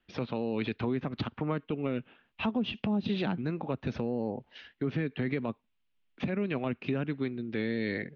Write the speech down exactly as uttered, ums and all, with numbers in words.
있어서 이제 더 이상 작품 활동을 하고 싶어 하시지 않는 것 같아서 요새 되게 막 새로운 영화를 기다리고 있는데